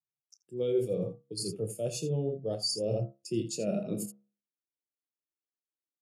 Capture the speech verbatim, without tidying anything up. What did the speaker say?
Glover was a professional wrestler, teacher, and